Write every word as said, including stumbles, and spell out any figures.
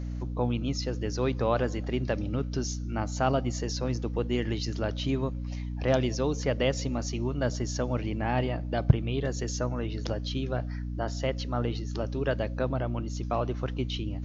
com início às dezoito horas e trinta minutos, na Sala de Sessões do Poder Legislativo, realizou-se a décima segunda sessão ordinária da primeira sessão legislativa da sétima legislatura da Câmara Municipal de Forquetinha.